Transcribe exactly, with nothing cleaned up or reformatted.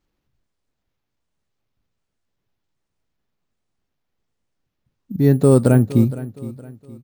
Bien, todo tranqui.